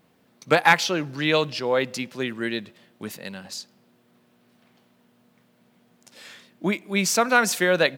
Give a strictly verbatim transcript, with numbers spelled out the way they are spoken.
but actually real joy deeply rooted within us. We we sometimes fear that